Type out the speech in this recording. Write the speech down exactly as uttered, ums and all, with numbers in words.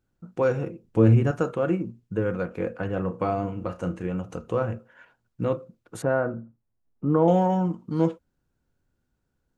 Puedes, puedes ir a tatuar y de verdad que allá lo pagan bastante bien los tatuajes. No, o sea, no, no